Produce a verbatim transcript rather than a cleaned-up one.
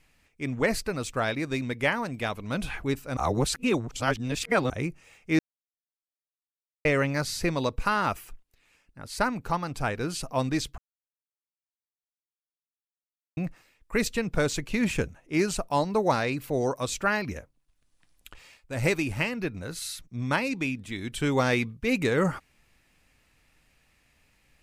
In Western Australia, the McGowan government, with an is bearing a similar path. Now, some commentators on this Christian persecution is on the way for Australia. The heavy-handedness may be due to a bigger